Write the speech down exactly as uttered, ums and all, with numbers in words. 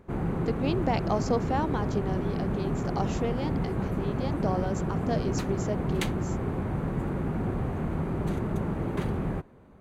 The greenback also fell marginally against the Australian and Canadian dollars after its recent gains.